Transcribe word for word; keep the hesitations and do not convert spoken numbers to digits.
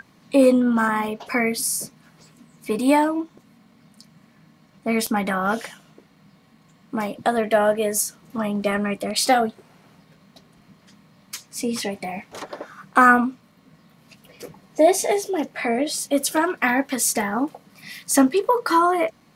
In my purse video, there's my dog. My other dog is laying down right there. Stowie. See, he's right there. Um, this is my purse. It's from Aeropostale. Some people call it